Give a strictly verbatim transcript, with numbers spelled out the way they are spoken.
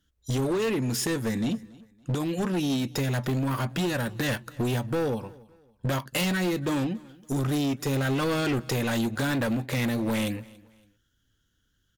Yoweri Museveni dong uri tela pi mwaka pyera dek wi aboro dok en aye dong uri tela loyo lutela Uganda mukene weng.